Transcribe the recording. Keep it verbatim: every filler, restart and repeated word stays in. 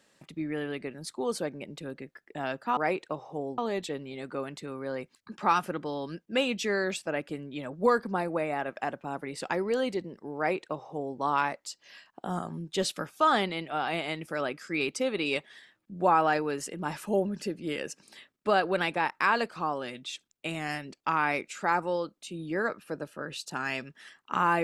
have to be really, really good in school so I can get into a good uh, college, write a whole college and, you know, go into a really profitable major so that I can, you know, work my way out of, out of poverty. So I really didn't write a whole lot um, just for fun and, uh, and for like creativity while I was in my formative years. But when I got out of college and I traveled to Europe for the first time, I